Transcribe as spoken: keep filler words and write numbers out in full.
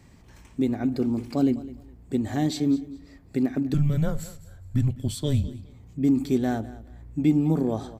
بن عبد المطلب بن هاشم بن عبد المناف بن قصي بن كلاب بن مرة